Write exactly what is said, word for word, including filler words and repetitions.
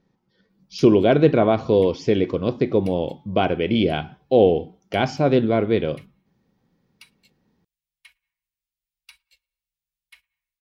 Su lugar de trabajo se le conoce como barbería o casa del barbero.